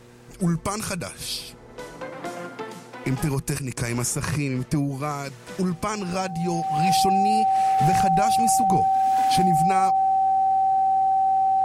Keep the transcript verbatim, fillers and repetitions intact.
אולפן חדש. עם פירוטכניקה, עם מסכים, עם תאורה, אולפן רדיו ראשוני וחדש מסוגו, שנבנה